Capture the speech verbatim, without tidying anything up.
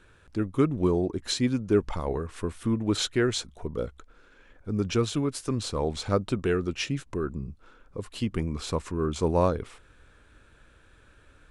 Their goodwill exceeded their power, for food was scarce at Quebec, and the Jesuits themselves had to bear the chief burden of keeping the sufferers alive.